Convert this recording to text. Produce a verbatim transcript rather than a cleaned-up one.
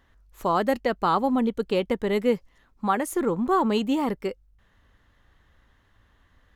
ஃபாதர்ட்ட பாவ மன்னிப்பு கேட்ட பிறகு மனசு ரொம்ப அமைதியா இருக்கு.